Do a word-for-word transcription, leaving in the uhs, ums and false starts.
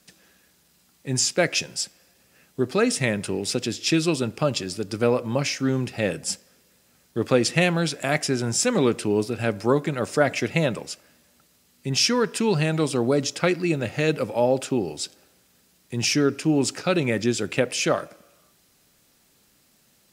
Inspections. Replace hand tools such as chisels and punches that develop mushroomed heads. Replace hammers, axes, and similar tools that have broken or fractured handles. Ensure tool handles are wedged tightly in the head of all tools. Ensure tools' cutting edges are kept sharp.